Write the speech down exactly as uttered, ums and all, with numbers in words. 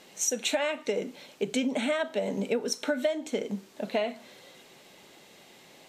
subtracted. It didn't happen. It was prevented, okay?